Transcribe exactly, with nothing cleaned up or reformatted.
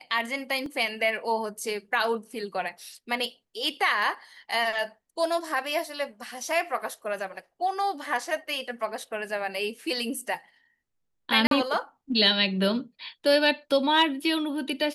Argentine ফ্যানদের ও হচ্ছে proud feel করে। মানে এটা আহ, কোনোভাবেই আসলে ভাষায় প্রকাশ করা যাবে না, কোনো ভাষাতে এটা প্রকাশ করা যাবে না এই ফিলিংসটা, তাই না আমি বলো? বুঝলাম একদম। তো এবার তোমার যে অনুভূতিটা